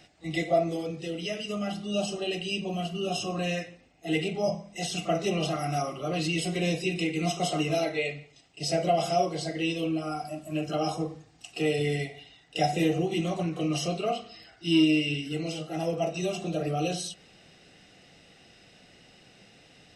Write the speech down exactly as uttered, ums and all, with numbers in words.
en que cuando en teoría ha habido más dudas sobre el equipo, más dudas sobre el equipo, esos partidos los ha ganado, ¿sabes? Y eso quiere decir que, que no es casualidad, que, que se ha trabajado, que se ha creído en, la, en, en el trabajo que, que hace Rubi, ¿no? con, con nosotros, y, y hemos ganado partidos contra rivales